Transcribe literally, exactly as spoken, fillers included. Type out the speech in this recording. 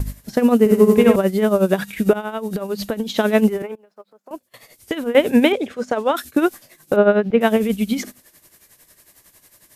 seulement développé, on va dire, vers Cuba ou dans le Spanish Harlem des années mille neuf cent soixante. C'est vrai, mais il faut savoir que euh, dès l'arrivée du disque,